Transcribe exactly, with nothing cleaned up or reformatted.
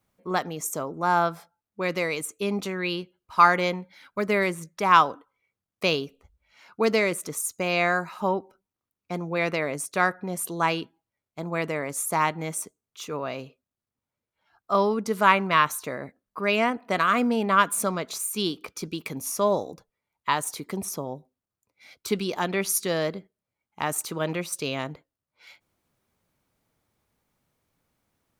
let me sow love. Where there is injury, pardon. Where there is doubt, faith. Where there is despair, hope. And where there is darkness, light. And where there is sadness, joy. O Divine Master, grant that I may not so much seek to be consoled as to console, to be understood as to understand,